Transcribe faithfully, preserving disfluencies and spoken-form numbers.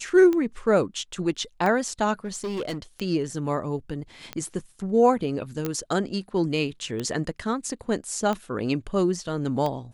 true reproach to which aristocracy and theism are open is the thwarting of those unequal natures and the consequent suffering imposed on them all.